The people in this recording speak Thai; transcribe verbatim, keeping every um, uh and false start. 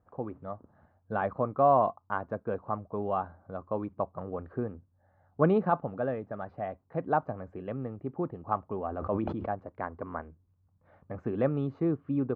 โควิดเนาะหลายคนก็อาจจะเกิดความกลัวแล้วก็วิตกกังวลขึ้นวันนี้ครับผมก็เลยจะมาแชร์เคล็ดลับจากหนังสือเล่มนึงที่พูดถึงความกลัวแล้วก็วิธีการจัดการกับมันหนังสือเล่มนี้ชื่อ Feel the